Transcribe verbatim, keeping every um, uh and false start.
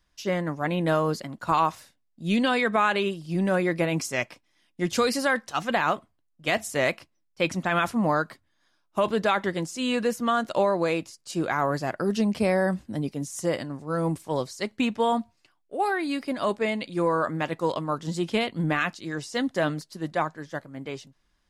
runny nose, and cough. You know your body. You know you're getting sick. Your choices are tough it out, get sick, take some time out from work, hope the doctor can see you this month, or wait two hours at urgent care. Then you can sit in a room full of sick people. Or you can open your medical emergency kit, match your symptoms to the doctor's recommendation.